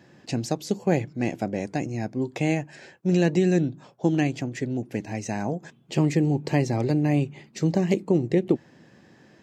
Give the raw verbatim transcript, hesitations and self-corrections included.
Chăm sóc sức khỏe mẹ và bé tại nhà Blue Care. Mình là Dylan, hôm nay trong chuyên mục về thai giáo. Trong chuyên mục thai giáo lần này, chúng ta hãy cùng tiếp tục